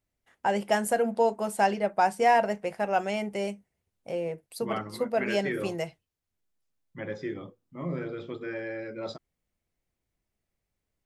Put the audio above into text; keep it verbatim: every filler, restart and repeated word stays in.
a descansar un poco, salir a pasear, despejar la mente. Eh, súper, Bueno, me- súper bien el fin merecido, de. merecido, ¿no? Después de, de la